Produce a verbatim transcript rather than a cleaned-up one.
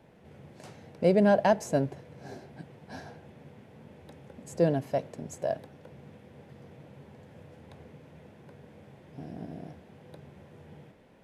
Maybe not absinthe. Let's do an effect instead. Uh,